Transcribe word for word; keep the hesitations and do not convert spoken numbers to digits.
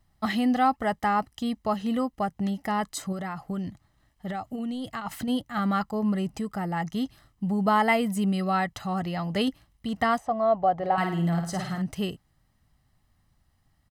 महेन्द्र प्रतापकी पहिलो पत्नीका छोरा हुन् र उनी आफ्नी आमाको मृत्युका लागि बुबालाई जिम्मेवार ठहऱ्याउँदै पितासँग बदला लिन चाहन्थे।